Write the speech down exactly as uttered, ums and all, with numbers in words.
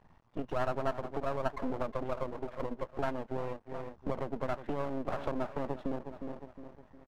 y que ahora con la apertura de las convocatorias con los diferentes planes de, de recuperación, transformación,